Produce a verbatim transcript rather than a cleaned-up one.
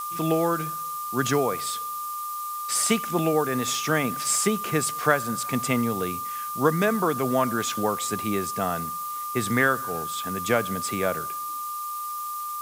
the Lord, rejoice. Seek the Lord in his strength. Seek his presence continually. Remember the wondrous works that he has done, his miracles and the judgments he uttered.